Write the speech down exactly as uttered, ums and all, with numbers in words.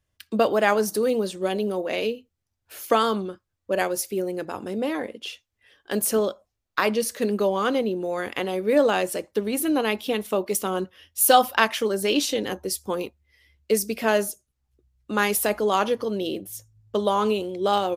But what I was doing was running away from what I was feeling about my marriage until I just couldn't go on anymore. And I realized like the reason that I can't focus on self-actualization at this point is because my psychological needs, belonging, love,